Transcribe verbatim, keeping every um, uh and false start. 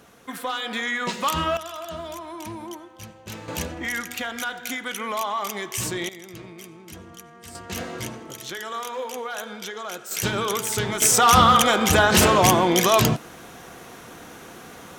Find who you borrow, you cannot keep it long, it seems. But gigolo and gigolette still sing a song and dance along the